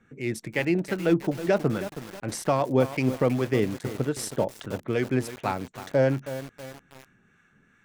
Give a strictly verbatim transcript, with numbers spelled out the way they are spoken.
is to get into local government and start working from within to put a stop to the globalist plan to turn